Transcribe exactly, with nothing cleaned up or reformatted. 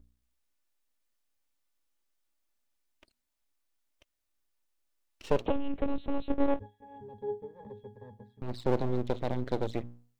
Certamente non sono sicuro. Posso assolutamente fare anche così.